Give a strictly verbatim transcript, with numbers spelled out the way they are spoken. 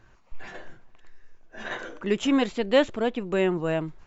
включи мерседес против бмв